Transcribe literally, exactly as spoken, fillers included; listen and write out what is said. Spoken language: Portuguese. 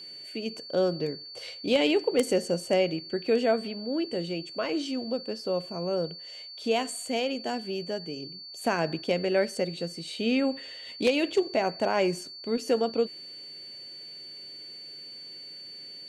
Feet Under. E aí eu comecei essa série porque eu já vi muita gente, mais de uma pessoa falando que é a série da vida dele, sabe? Que é a melhor série que já assistiu. E aí eu tinha um pé atrás por ser uma produção